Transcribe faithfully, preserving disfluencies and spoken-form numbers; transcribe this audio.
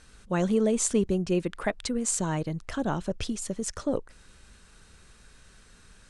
While he lay sleeping, David crept to his side and cut off a piece of his cloak.